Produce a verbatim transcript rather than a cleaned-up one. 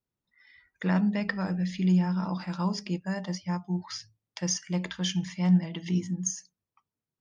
Gladenbeck war über viele Jahre auch Herausgeber des Jahrbuchs des elektrischen Fernmeldewesens.